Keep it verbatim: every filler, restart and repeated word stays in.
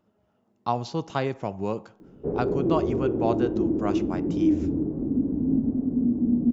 I was so tired from work I could not even bother to brush my teeth